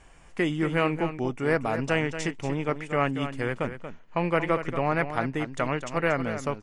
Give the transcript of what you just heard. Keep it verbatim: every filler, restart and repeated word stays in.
이유 회원국 모두의 만장일치 동의가 필요한 이 계획은 헝가리가 그동안의 반대 입장을 철회하면서